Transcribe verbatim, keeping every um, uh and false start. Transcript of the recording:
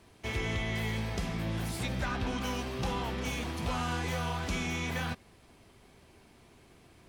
Всегда буду помнить твое имя.